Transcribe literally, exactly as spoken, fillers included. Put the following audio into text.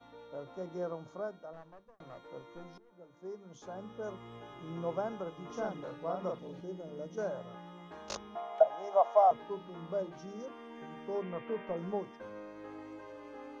perché era un freddo alla Madonna, perché giù del film sempre in novembre-dicembre, quando poteva leggera. Aveva fatto tutto un bel giro intorno a tutto il mucchio.